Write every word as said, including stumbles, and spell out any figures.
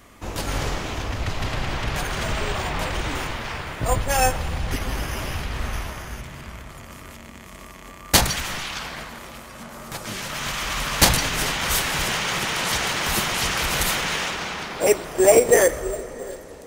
Okay. Hey, Blazer.